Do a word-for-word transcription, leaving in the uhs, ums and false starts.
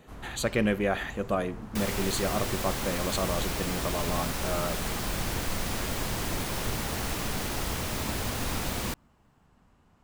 säkeneviä jotain merkillisiä artefakteja, joilla saadaan sitten niin tavallaan ää,